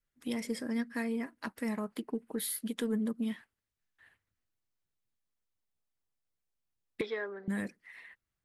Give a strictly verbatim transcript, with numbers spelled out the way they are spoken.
Beasiswanya kayak apa ya, roti kukus gitu bentuknya. Iya benar.